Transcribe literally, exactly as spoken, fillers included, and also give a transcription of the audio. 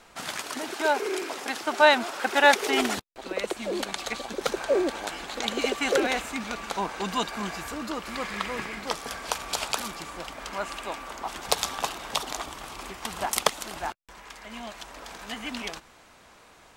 Ну что, приступаем к операции. Твоя снегурочка. Это твоя снегурочка. О, удот крутится, удот, вот, удот, удот. Крутится хвостом. И туда, туда. Они вот на земле.